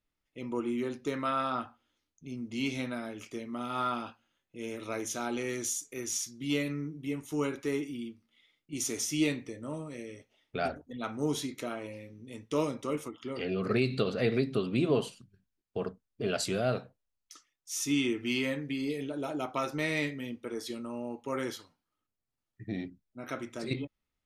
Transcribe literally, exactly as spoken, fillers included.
en Bolivia el tema indígena, el tema eh, raizal es, es bien, bien fuerte y, y se siente, ¿no? Eh, Claro. en la música, en, en todo, en todo el folclore. En los ritos, hay ritos vivos por, en la ciudad. Sí, bien, bien. La, la- La Paz me, me impresionó por eso. Ujú. Una capital bien. Sí,